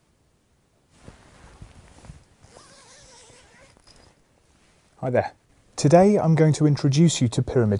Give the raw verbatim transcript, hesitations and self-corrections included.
Hi there. Today I'm going to introduce you to Pyramid